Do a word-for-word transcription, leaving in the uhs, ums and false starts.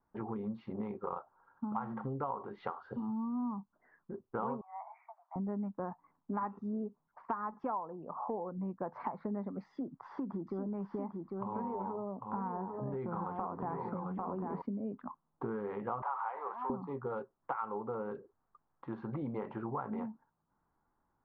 就会引起那个垃圾通道的响声。哦，然后我以为是里面的那个垃圾发酵了以后，那个产生的什么气气体，就是那些气体，就是不是有时候啊，那个爆炸声，我以为是那种。对，然后他还有说这个大楼的，就是立面，就是外面。